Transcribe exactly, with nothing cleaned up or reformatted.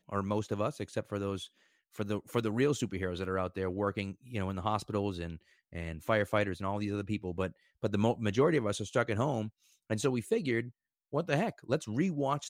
or most of us, except for those for the for the real superheroes that are out there working, you know, in the hospitals and and firefighters and all these other people. But but the mo- majority of us are stuck at home, and so we figured, what the heck? Let's rewatch